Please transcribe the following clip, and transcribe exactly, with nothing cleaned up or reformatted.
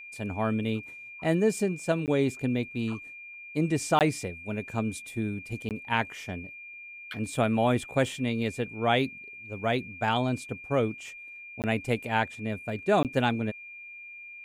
and harmony. And this in some ways can make me indecisive when it comes to taking action. And so I'm always questioning, is it right, the right balanced approach when I take action? If I don't, then I'm going to